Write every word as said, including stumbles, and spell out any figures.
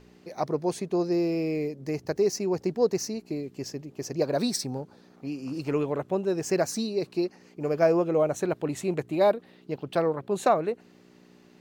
A propósito de, de esta tesis o esta hipótesis, que, que, ser, que sería gravísimo, y, y que lo que corresponde de ser así es que, y no me cabe duda que lo van a hacer las policías, investigar y encontrar a los responsables,